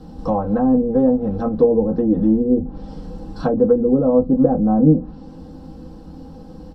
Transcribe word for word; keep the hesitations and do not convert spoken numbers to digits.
ก่อนหน้านี้ก็ยังเห็นทำตัวปกติดีใครจะไปรู้เราคิดแบบนั้น